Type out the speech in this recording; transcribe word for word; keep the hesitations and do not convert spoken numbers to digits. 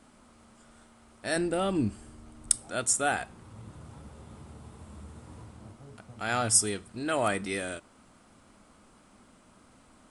And, um, that's that. I honestly have no idea